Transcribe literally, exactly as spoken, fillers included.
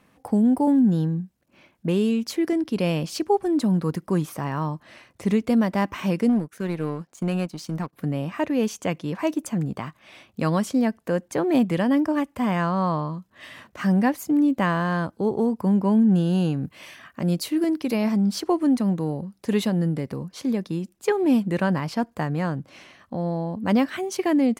공공님, 매일 출근길에 십오 분 정도 듣고 있어요. 들을 때마다 밝은 목소리로 진행해주신 덕분에 하루의 시작이 활기찹니다. 영어 실력도 좀에 늘어난 것 같아요. 반갑습니다. 오오공공님. 아니, 출근길에 한 십오 분 정도 들으셨는데도 실력이 좀에 늘어나셨다면 어, 만약 한 시간을